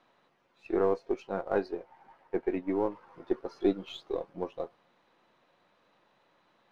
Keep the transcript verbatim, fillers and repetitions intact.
Северо-Восточная Азия — это регион, где посредничество можно